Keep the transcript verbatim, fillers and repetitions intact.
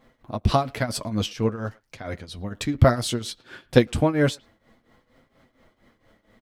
a podcast on the Shorter Catechism, where two pastors take twenty years